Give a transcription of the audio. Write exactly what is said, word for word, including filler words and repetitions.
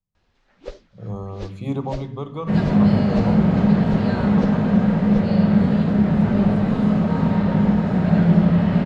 آه في ريبابليك برجر، طب انا بحب ريبابليك برجر. هي